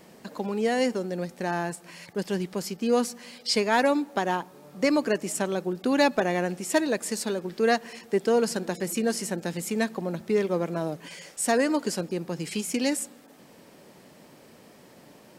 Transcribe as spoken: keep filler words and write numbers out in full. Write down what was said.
Las comunidades donde nuestras, nuestros dispositivos llegaron para democratizar la cultura, para garantizar el acceso a la cultura de todos los santafesinos y santafesinas como nos pide el gobernador. Sabemos que son tiempos difíciles.